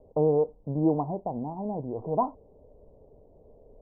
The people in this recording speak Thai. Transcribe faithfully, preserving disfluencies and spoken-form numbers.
เออดิวมาให้แต่งหน้าให้หน่อยดิโอเคปะ